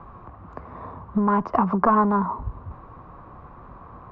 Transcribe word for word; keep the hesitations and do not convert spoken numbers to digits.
мать афгана